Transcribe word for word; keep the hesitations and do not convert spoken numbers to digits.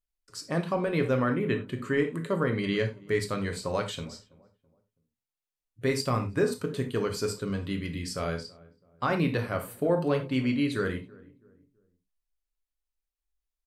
and how many of them are needed to create recovery media based on your selections. Based on this particular system and D V D size, I need to have four blank D V Ds ready